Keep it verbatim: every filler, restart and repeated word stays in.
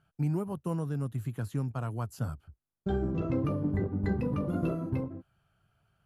Mi nuevo tono de notificación para WhatsApp.